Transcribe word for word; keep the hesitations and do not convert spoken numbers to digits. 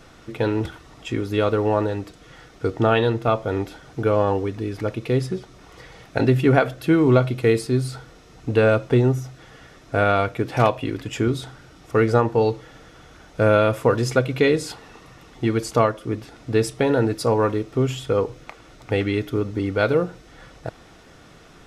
You can choose the other one and put nine on top and go on with these lucky cases. And if you have two lucky cases, the pins uh, could help you to choose. For example, uh, for this lucky case, you would start with this pin and it's already pushed, so maybe it would be better.